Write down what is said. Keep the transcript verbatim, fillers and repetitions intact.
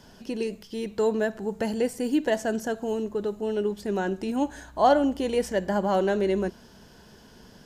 के लिए कि तो मैं पहले से ही प्रशंसक हूँ, उनको तो पूर्ण रूप से मानती हूँ और उनके लिए श्रद्धा भावना मेरे मन